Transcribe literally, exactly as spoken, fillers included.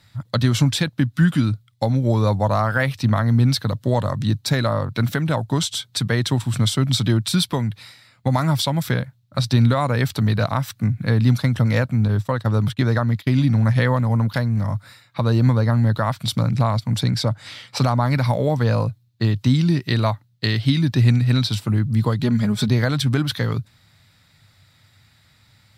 Og det er jo sådan tæt bebygget områder, hvor der er rigtig mange mennesker, der bor der. Vi taler den femte august tilbage i to tusind og sytten, så det er jo et tidspunkt, hvor mange har haft sommerferie. Altså det er en lørdag eftermiddag aften, øh, lige omkring klokken atten. Folk har været, måske været i gang med at grille i nogle af haverne rundt omkring, og har været hjemme og været i gang med at gøre aftensmaden klar og sådan nogle ting. Så, så der er mange, der har overværet øh, dele eller øh, hele det hændelsesforløb, vi går igennem her nu. Så det er relativt velbeskrevet.